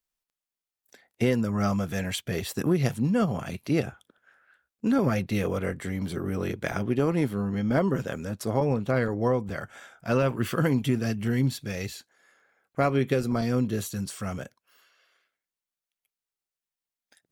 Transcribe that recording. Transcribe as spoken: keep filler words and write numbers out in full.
in the realm of inner space that we have no idea. No idea what our dreams are really about. We don't even remember them. That's a whole entire world there. I love referring to that dream space, probably because of my own distance from it.